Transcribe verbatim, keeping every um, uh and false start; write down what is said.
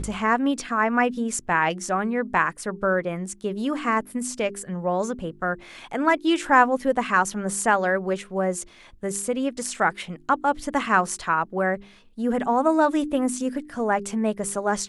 to have me tie my piece bags on your backs or burdens, give you hats and sticks and rolls of paper, and let you travel through the house from the cellar, which was the city of destruction, up up to the housetop, where you had all the lovely things you could collect to make a celestial